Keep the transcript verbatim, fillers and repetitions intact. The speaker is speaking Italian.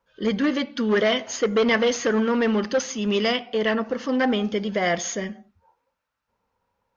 Le due vetture, sebbene avessero un nome molto simile, erano profondamente diverse.